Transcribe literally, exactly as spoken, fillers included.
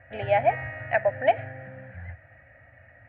लिया है। अब अपने